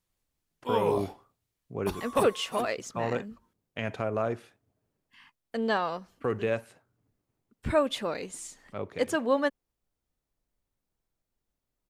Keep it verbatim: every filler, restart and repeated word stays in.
pro. Oh. What is it? I'm pro-choice, man. It? Anti-life. No. Pro-death. Pro-choice. Okay. It's a woman.